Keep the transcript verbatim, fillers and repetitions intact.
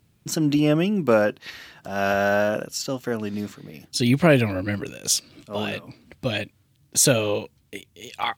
some DMing, but uh, that's still fairly new for me. So you probably don't remember this, oh, but no. but so our,